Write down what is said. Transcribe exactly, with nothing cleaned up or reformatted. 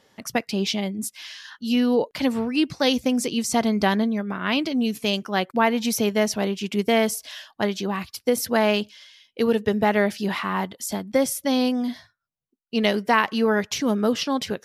expectations. You kind of replay things that you've said and done in your mind, and you think like, why did you say this? Why did you do this? Why did you act this way? It would have been better if you had said this thing. You know, that you were too emotional, too